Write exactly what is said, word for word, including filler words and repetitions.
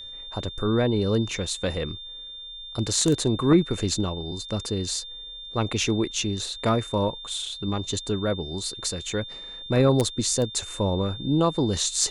had a perennial interest for him, and a certain group of his novels, that is, Lancashire Witches, Guy Fawkes, The Manchester Rebels, et cetera, may almost be said to form a novelist's